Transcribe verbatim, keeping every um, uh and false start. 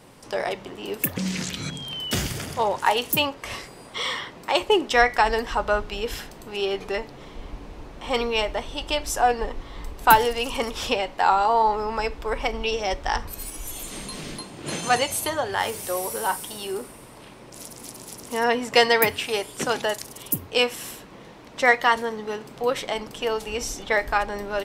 I believe. Oh, I think I think Jar Canon have a beef with Henrietta. He keeps on following Henrietta. Oh, my poor Henrietta. But it's still alive though, lucky you. Yeah, he's gonna retreat so that if Jar Canon will push and kill this, Jar Canon will